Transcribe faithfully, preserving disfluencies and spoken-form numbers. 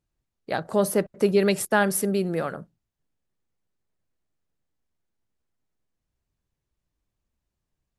Ya konsepte girmek ister misin bilmiyorum.